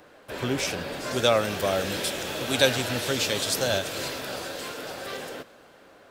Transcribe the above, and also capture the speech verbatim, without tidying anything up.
Pollution with our environment that we don't even appreciate is there.